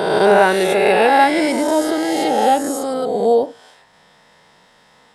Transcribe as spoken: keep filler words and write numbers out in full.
Ben de çok yapıyorum. Bence meditasyonun en güzel kısmı bu.